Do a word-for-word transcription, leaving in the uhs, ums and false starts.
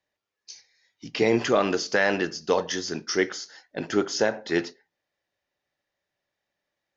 He came to understand its dodges and tricks and to accept it.